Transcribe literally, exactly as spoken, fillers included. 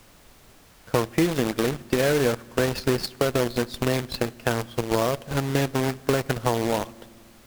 Confusingly, the area of Graiseley straddles its namesake council ward and neighbouring Blakenhall ward.